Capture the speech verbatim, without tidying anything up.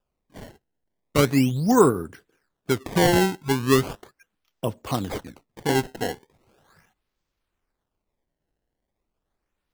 but the word to pay the risk of punishment. Close quote.